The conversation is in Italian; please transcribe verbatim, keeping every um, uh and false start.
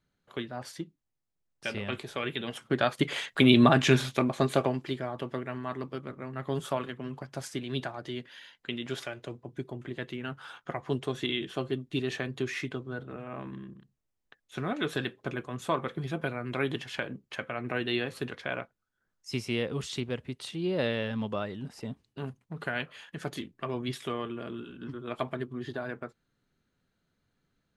con i tasti. Sì. Qualche solo richiede un sacco di tasti, quindi immagino sia stato abbastanza complicato programmarlo poi per una console che comunque ha tasti limitati, quindi giustamente è un po' più complicatina. Però appunto sì, so che di recente è uscito per um, se non erro se per le console, perché mi sa per Android già c'è, cioè per Android e iOS già c'era. Sì, sì, uscì per P C e mobile, sì. Mm, ok, infatti avevo visto l- l- la campagna pubblicitaria per